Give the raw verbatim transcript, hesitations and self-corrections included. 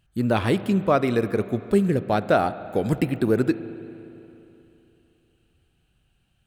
இந்த ஹைக்கிங் பாதையில இருக்கிற குப்பைங்கள பார்த்தா கொமட்டிக்கிட்டு வருது.